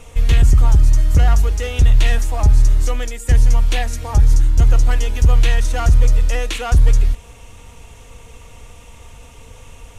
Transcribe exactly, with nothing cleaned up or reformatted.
Fly off a day in the Air Force. So many cents in my passports. Knock up on you, give a man shots. Make the exhaust, make the